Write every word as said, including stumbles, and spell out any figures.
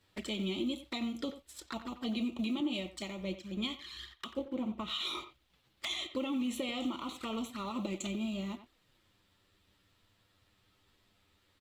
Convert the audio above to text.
bacanya. Ini Temtuts apa-apa gimana ya cara bacanya, aku kurang paham. Kurang bisa ya, maaf kalau salah bacanya ya.